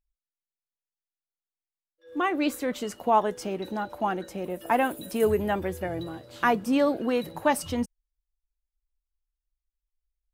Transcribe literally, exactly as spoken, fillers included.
My research is qualitative, not quantitative. I don't deal with numbers very much. I deal with questions.